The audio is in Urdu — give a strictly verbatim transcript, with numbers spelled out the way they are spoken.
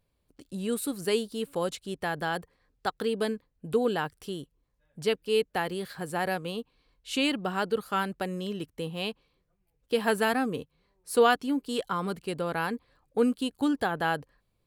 یوسف زئی کی فوج کی تعداد تقریباً دو لاکھ تھی جبکہ تاریخ ہزارہ میں شیر بہادر خان پنی لکھتے ہیں کہ ہزارہ میں سواتیوں کی آمد کے دوران ان کی کل تعداد